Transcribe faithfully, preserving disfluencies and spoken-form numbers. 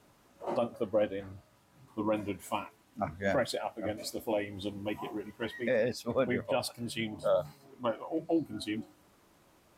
dunk the bread in the rendered fat, oh, yeah. press it up against okay. the flames and make it really crispy. Yeah, it's wonderful. We've just consumed, uh, well, all, all consumed,